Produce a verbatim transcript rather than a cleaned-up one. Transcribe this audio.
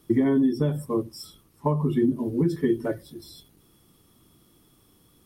began his efforts focusing on whiskey taxis.